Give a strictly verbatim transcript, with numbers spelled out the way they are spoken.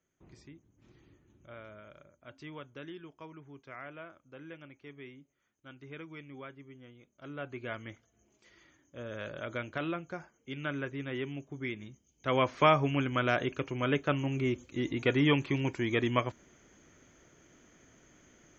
kisi uh, ati wa dalilu qawluhu ta'ala dalile ngani kebe nanti hergwenni wajibi nyai Allah digame uh, agan kallanka innal ladhina yemmukubini tawaffahumul malaikatu malaikan nungi igadi yonki ngutu igadi maka